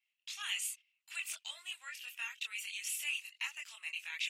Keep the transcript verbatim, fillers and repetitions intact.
Plus, Quince only works with factories that use safe and ethical manufacturing